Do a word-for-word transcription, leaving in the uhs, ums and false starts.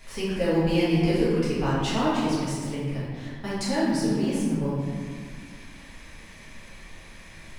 Think there will be any difficulty about charges, Missus Lincoln? My terms are reasonable.